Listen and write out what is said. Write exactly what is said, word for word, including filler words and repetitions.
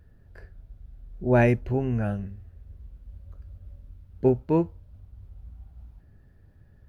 Waipungang, pupuk